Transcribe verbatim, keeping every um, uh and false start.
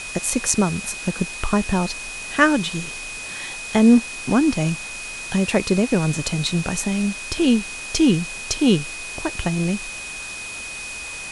At six months I could pipe out, "Howdy," and one day I attracted everyone's attention by saying, "Tea, tea, tea," quite plainly.